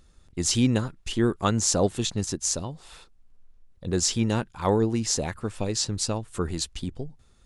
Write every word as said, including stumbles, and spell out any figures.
Is he not pure unselfishness itself? And does he not hourly sacrifice himself for his people?